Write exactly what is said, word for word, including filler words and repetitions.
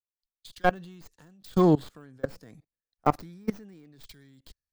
strategies and tools for investing. After years in the industry,